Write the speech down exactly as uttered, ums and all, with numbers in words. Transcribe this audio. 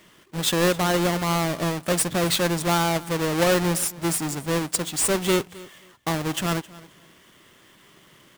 Make sure everybody on my uh, Facebook page share this live for the awareness. This is a very touchy subject. Uh, they're trying to